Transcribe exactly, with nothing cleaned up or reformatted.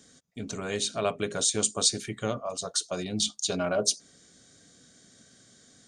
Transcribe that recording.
Introdueix a l'aplicació específica els expedients generats per